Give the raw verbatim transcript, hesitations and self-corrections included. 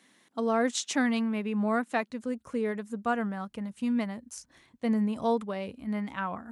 A large churning may be more effectively cleared of the buttermilk in a few minutes than in the old way in an hour.